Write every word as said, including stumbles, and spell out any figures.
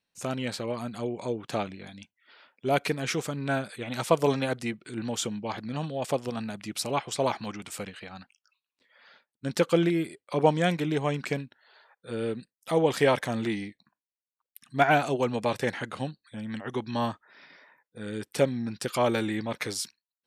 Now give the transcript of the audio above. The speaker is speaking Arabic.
ثانية سواء أو أو تالي يعني. لكن أشوف أن يعني أفضل أني أبدي الموسم بواحد منهم، وأفضل أن أبدي بصلاح، وصلاح موجود في فريقي أنا. ننتقل لأوباميانغ اللي هو يمكن أول خيار كان لي مع أول مبارتين حقهم، يعني من عقب ما تم انتقاله لمركز